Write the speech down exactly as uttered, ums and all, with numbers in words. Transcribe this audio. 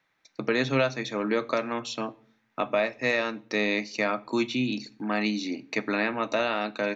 que perdió su brazo y se volvió carnoso, aparece ante Hyakuji y Mariji, que planean matar a